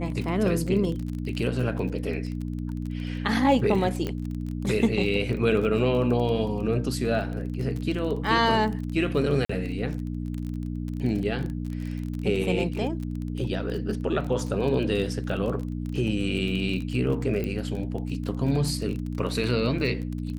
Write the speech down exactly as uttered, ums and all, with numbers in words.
te, claro, ¿sabes qué? Dime. Te quiero hacer la competencia. Ay, pero, ¿cómo así? Pero, eh, bueno, pero no, no, no en tu ciudad. O sea, quiero, ah. quiero, quiero poner una heladería. Ya. Excelente. Eh, y ya ves, ves por la costa, ¿no? Donde hace calor. Y quiero que me digas un poquito cómo es el proceso, de dónde